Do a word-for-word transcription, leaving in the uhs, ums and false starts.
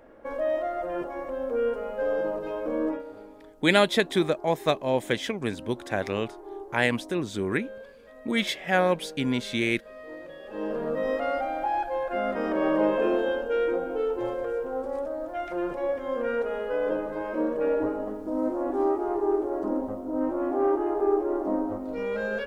We now chat to the author of a children's book titled I Am Still Zuri, which helps initiate